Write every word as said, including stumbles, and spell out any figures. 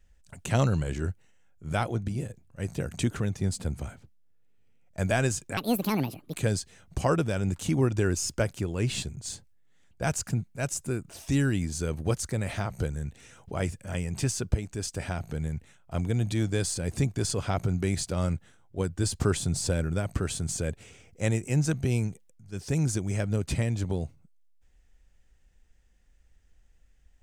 a countermeasure, that would be it right there. Second Corinthians ten five. And that is, that is the countermeasure. Because part of that, and the key word there is speculations. That's that's the theories of what's going to happen, and I, I anticipate this to happen, and I'm going to do this. I think this will happen based on what this person said or that person said. And it ends up being the things that we have no tangible